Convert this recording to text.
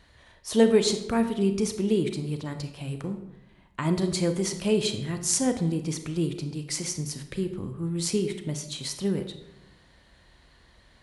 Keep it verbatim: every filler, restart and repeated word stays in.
Slowbridge had privately disbelieved in the Atlantic cable, and until this occasion had certainly disbelieved in the existence of people who received messages through it.